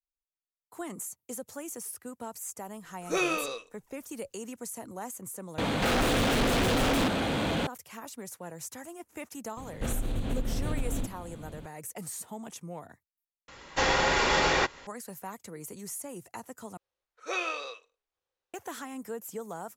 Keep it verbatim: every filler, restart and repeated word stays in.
Quince is a place to scoop up stunning high-end goods for fifty to eighty percent less than similar soft cashmere sweater starting at fifty dollars. Luxurious Italian leather bags and so much more. Works with factories that use safe, ethical... Get the high-end goods you'll love